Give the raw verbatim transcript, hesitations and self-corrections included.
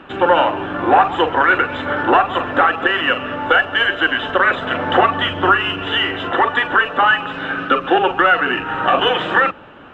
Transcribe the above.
Come on, lots of rivets, lots of titanium. Fact is, it is stressed to twenty-three G's, twenty-three times the pull of gravity. A little strip.